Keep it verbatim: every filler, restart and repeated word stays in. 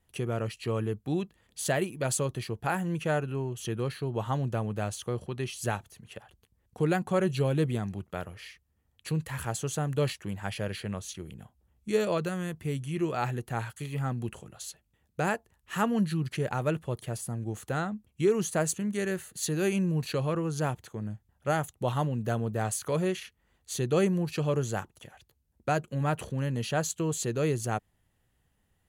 که براش جالب بود سریع بساطشو پهن میکرد و صداشو با همون دم و دستگاه خودش ضبط میکرد. کلاً کار جالبی هم بود براش، چون تخصصم داشت تو این حشره شناسی و اینا. یه آدم پیگیر و اهل تحقیقی هم بود خلاصه. بعد همون جور که اول پادکستم گفتم، یه روز تصمیم گرفت صدای این مورچه ها رو ضبط کنه. رفت با همون دم و دستگاهش صدای مورچه ها رو ضبط کرد. بعد اومد خونه نشست و صدای ضبط